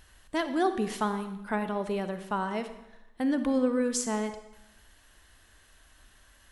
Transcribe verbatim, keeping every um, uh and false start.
"That will be fine," cried all the other five, and the Boolooroo said,